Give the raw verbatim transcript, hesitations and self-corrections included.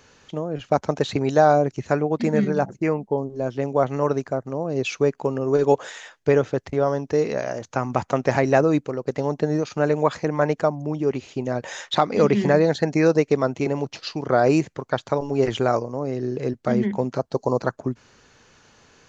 ¿no? Es bastante similar, quizás luego tiene Ujú. relación con las lenguas nórdicas, ¿no? Eh, sueco, noruego, pero efectivamente eh, están bastante aislados y por lo que tengo entendido es una lengua germánica muy original. O sea, original Ujú. en el sentido de que mantiene mucho su raíz porque ha estado muy aislado, ¿no? El, el país, Ujú. contacto con otras culturas.